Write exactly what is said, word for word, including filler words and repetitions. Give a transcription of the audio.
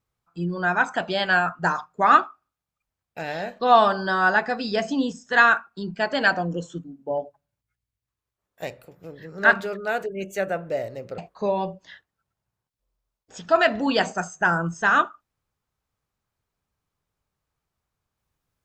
in una vasca piena d'acqua Eh? con la caviglia sinistra incatenata a un grosso tubo. Ecco, una Ah, giornata iniziata bene però. ecco, siccome è buia sta stanza,